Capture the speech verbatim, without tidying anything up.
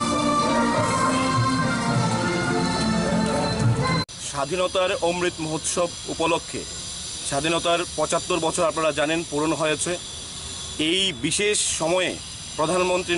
স্বাধীনতার অমৃত মহোৎসব উপলক্ষে স্বাধীনতার পঁচাত্তর বছর আপনারা জানেন পূরণ হয়েছে। এই বিশেষ সময়ে প্রধানমন্ত্রী